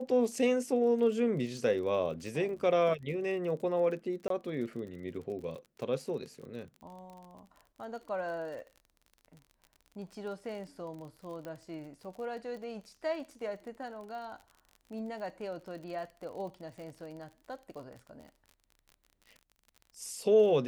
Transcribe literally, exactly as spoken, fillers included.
と戦争の準備自体は事前から入念に行われていたというふうに見る方が正しそうですよね。あー、まあ、だから日露戦争もそうだし、そこら中でいち対いちでやってたのがみんなが手を取り合って大きな戦争になったってことですかね。そう